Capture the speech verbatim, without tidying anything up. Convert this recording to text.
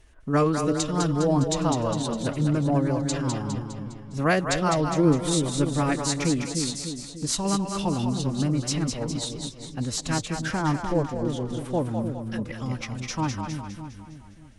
rose the time-worn towers of the immemorial town, the red-tiled roofs of the bright streets, the solemn columns of many temples, and the statue-crowned portals of the Forum and the Arch of Triumph.